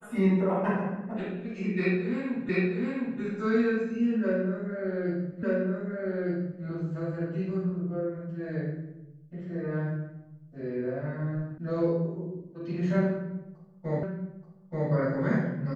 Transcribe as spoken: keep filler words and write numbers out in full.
Sí, entro. Estoy así en la nada, la nada. Los acertijos usualmente, ¿qué será? ¿Será? ¿Lo u- utilizan como, como para comer? No.